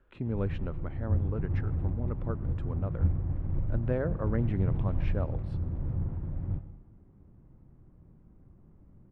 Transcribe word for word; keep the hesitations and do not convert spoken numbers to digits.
accumulation of Maharan literature from one apartment to another, and there arranging it upon shelves.